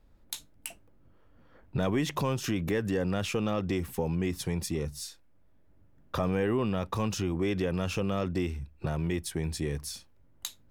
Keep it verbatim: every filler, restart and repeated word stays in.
Na which country get their National Day for May twentieth? Cameroon na country wey their National Day na May twentieth.